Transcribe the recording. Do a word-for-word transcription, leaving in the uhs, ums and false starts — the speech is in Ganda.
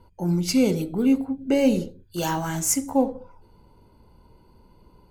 omuceere guli ku bbeeyi ya wansiko.